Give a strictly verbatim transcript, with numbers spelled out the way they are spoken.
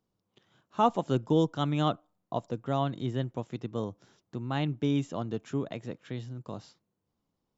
half of the gold coming out of the ground isn't profitable to mine based on the true extraction cost